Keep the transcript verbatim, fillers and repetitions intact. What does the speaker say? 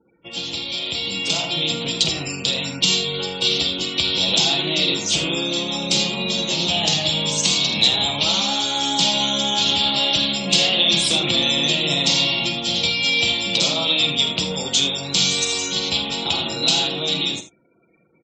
Got me pretending that I made it through the last. Now I'm getting somewhere. Darling, you're gorgeous. I like when you